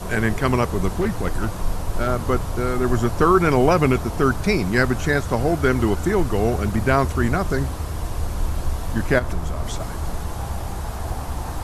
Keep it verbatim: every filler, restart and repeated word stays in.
and then coming up with a flea flicker. Uh, but uh, there was a third and eleven at the thirteen. You have a chance to hold them to a field goal and be down three nothing. Your captain's offside.